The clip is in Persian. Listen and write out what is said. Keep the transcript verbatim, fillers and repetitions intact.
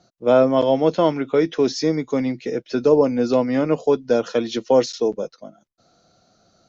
و مقامات آمریکایی توصیه می‌کنیم که ابتدا با نظامیان خود در خلیج فارس صحبت کنند.